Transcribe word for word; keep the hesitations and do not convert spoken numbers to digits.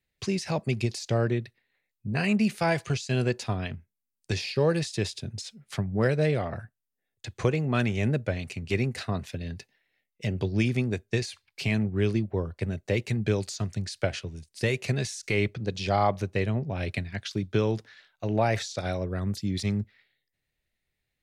please help me get started. ninety-five percent of the time, the shortest distance from where they are to putting money in the bank and getting confident and believing that this can really work and that they can build something special, that they can escape the job that they don't like and actually build a lifestyle around using